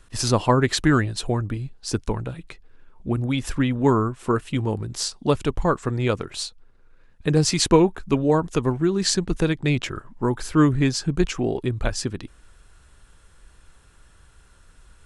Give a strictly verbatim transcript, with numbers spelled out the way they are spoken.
"This is a hard experience, Hornby," said Thorndyke, when we three were, for a few moments, left apart from the others. And as he spoke, the warmth of a really sympathetic nature broke through his habitual impassivity.